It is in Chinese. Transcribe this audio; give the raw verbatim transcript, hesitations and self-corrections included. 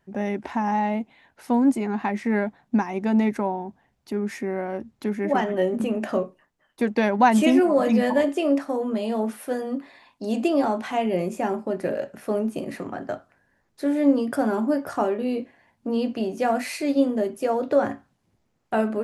备拍风景，还是买一个那种就是就是什么，万能镜头。就对万金其实我觉得油镜头。镜头没有分一定要拍人像或者风景什么的，就是你可能会考虑你比较适应的焦段。